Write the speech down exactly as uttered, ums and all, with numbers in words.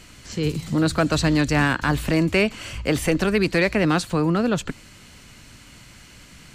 Sí, unos cuantos años ya al frente. El centro de Vitoria, que además fue uno de los